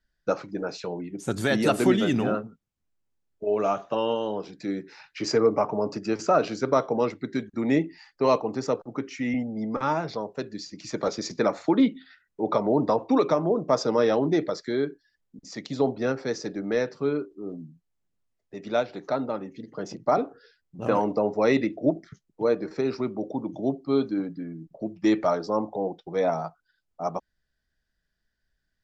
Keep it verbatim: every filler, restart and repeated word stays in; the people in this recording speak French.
d'Afrique des Nations, oui. Ça devait être la folie, non? Oh là, attends, je ne je sais même pas comment te dire ça. Je ne sais pas comment je peux te donner, te raconter ça pour que tu aies une image, en fait, de ce qui s'est passé. C'était la folie au Cameroun, dans tout le Cameroun, pas seulement à Yaoundé, parce que ce qu'ils ont bien fait, c'est de mettre euh, les villages de Cannes dans les villes principales, ah ouais. d'envoyer des groupes, ouais, de faire jouer beaucoup de groupes, de, de groupes D, par exemple, qu'on retrouvait à, à